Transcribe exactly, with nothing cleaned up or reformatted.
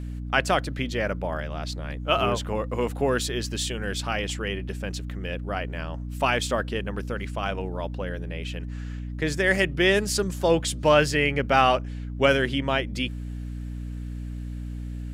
I talked to P J Adebawore last night, who, is, who of course is the Sooners' highest-rated defensive commit right now. Five-star kid, number thirty-five overall player in the nation. Because there had been some folks buzzing about whether he might de